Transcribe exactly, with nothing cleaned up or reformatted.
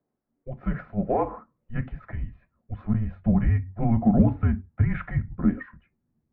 У цих словах, як і скрізь, у своїй історії великороси трішки брешуть.